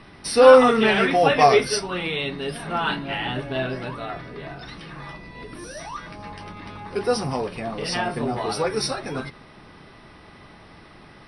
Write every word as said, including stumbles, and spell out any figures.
So oh, okay, many more bugs. Recently, and it's not as bad as I thought. But yeah, it's, it doesn't hold a candle to Sonic and Knuckles like the second.